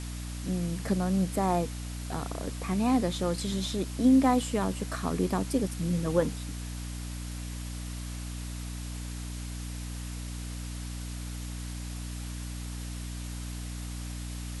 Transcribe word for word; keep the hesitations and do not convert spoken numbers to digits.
嗯，可能你在呃谈恋爱的时候，其实是应该需要去考虑到这个层面的问题。